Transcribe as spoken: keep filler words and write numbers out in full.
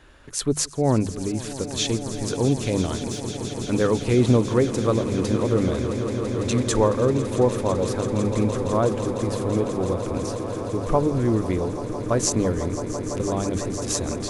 Fix with scorn the belief that the shape of his own canines, and their occasional great development in other men, were due to our early forefathers having been provided with these formidable weapons, will probably reveal, by sneering, the line of his descent.